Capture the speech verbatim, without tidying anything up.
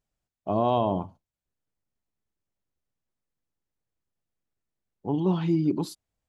اه والله بص،